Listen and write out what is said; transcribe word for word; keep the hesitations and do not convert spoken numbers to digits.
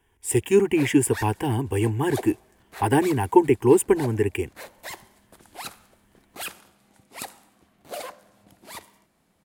Security இஷ்யூஸை பார்த்தா பயமா இருக்கு. அதான் என் அக்கௌண்ட்டை க்ளோஸ் பண்ண வந்திருக்கேன்.